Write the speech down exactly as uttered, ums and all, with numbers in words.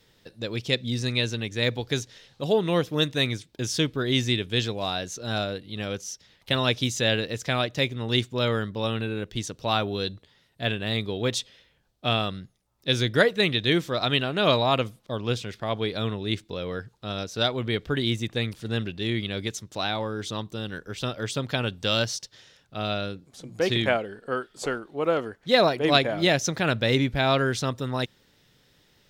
that we kept using as an example, because the whole north wind thing is, is super easy to visualize. Uh, you know, it's kind of like he said, it's kind of like taking a leaf blower and blowing it at a piece of plywood at an angle, which um, is a great thing to do for, I mean, I know a lot of our listeners probably own a leaf blower, uh, so that would be a pretty easy thing for them to do, you know, get some flour or something, or, or some or some kind of dust. Uh, some baking to, powder, or sir, whatever. Yeah, like, baby like powder. Yeah, some kind of baby powder or something like